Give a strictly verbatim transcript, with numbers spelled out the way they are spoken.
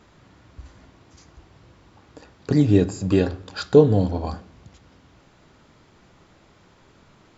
привет сбер что нового